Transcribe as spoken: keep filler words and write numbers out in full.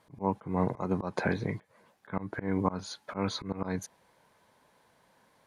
Walkman advertising campaign was personalized.